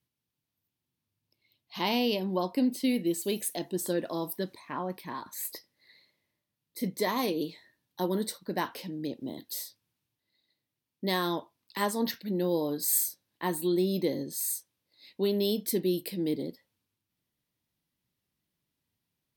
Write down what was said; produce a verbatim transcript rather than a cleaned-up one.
Hey, and welcome to this week's episode of the Powercast. Today, I want to talk about commitment. Now, as entrepreneurs, as leaders, we need to be committed.